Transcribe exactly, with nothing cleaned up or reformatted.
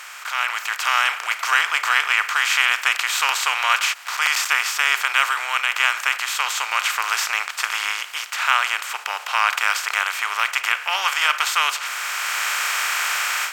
kind with your time. We greatly, greatly appreciate it. Thank you so, so much. Please stay safe, and everyone, again, thank you so, so much for listening to the Italian Football Podcast. Again, if you would like to get all of the episodes,